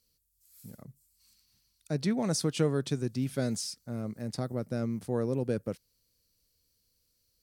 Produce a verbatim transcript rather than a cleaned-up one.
Yeah. I do want to switch over to the defense um, and talk about them for a little bit, but